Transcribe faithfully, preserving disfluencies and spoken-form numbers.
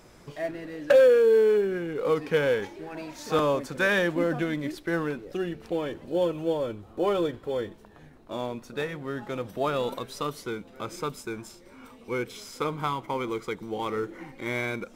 And it is hey, okay, so today we're doing experiment three point one one, boiling point. Um, today we're gonna boil a substance, a substance which somehow probably looks like water, and